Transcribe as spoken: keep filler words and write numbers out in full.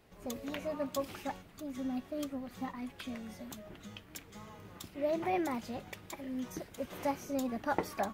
So these are the books that, these are my three books that I've chosen. Rainbow Magic and It's Destiny the Pop Star.